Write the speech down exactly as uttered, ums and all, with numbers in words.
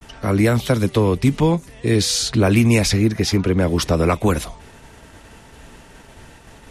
alianzas de todo tipo. Es la línea a seguir que siempre me ha gustado, el acuerdo.